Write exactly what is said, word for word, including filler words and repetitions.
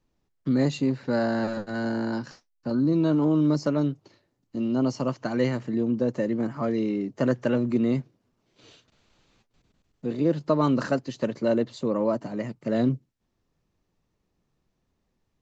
ماشي. ف خلينا نقول مثلا ان انا صرفت عليها في اليوم ده تقريبا حوالي تلات آلاف جنيه. غير طبعا دخلت اشتريت لها لبس وروقت عليها الكلام.